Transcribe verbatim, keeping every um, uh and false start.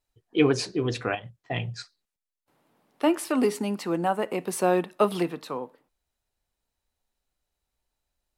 It was it was great. Thanks. Thanks for listening to another episode of Liver Talk.